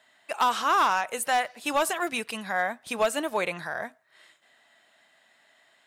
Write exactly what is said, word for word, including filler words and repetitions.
aha is that he wasn't rebuking her. He wasn't avoiding her.